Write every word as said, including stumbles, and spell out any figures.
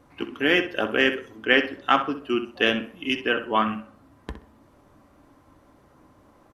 To create a wave of greater amplitude than either one.